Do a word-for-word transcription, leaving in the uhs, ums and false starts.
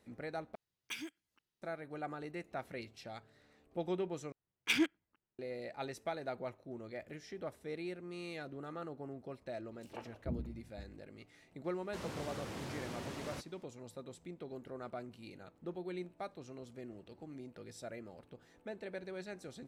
sempre dal trarre quella maledetta freccia. Poco dopo sono alle, alle spalle da qualcuno che è riuscito a ferirmi ad una mano con un coltello mentre cercavo di difendermi. In quel momento ho provato a fuggire, ma pochi passi dopo sono stato spinto contro una panchina. Dopo quell'impatto sono svenuto, convinto che sarei morto. Mentre perdevo i sensi ho sentito